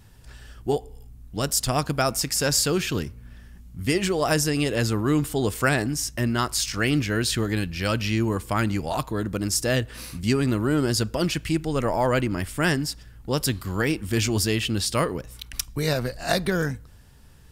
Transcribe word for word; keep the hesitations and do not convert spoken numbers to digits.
Well, let's talk about success socially. Visualizing it as a room full of friends and not strangers who are going to judge you or find you awkward, but instead viewing the room as a bunch of people that are already my friends, well, that's a great visualization to start with. We have Edgar